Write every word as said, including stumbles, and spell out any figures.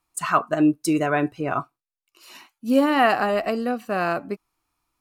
to help them do their own P R. Yeah, I, I love that.